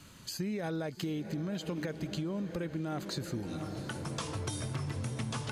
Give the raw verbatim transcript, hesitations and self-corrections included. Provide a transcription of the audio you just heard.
αλλά και οι τιμές των κατοικιών πρέπει να αυξηθούν.